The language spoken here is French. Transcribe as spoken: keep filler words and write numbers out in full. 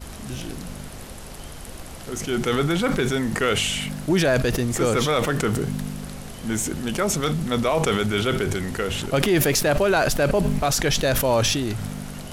Parce que t'avais déjà pété une coche. Oui, j'avais pété une ça, coche. C'était pas la fois que t'as fait. Mais, mais quand ça fait te mettre dehors, t'avais déjà pété une coche. Là. Ok, fait que c'était pas, la... c'était pas parce que j'étais fâché.